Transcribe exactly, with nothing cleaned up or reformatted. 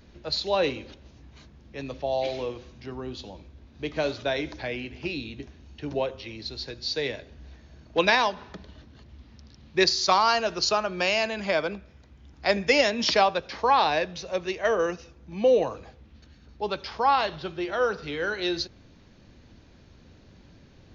a slave in the fall of Jerusalem because they paid heed to what Jesus had said. Well, now, this sign of the Son of Man in heaven, and then shall the tribes of the earth mourn. Well, the tribes of the earth here is